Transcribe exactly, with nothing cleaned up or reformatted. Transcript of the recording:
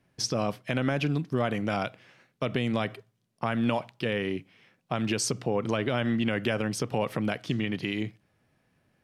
stuff. And imagine writing that, but being like, I'm not gay. I'm just support. Like I'm, you know, gathering support from that community.